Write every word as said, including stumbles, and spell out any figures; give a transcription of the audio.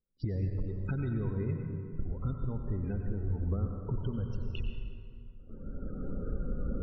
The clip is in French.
qui a été amélioré pour implanter l'interurbain automatique.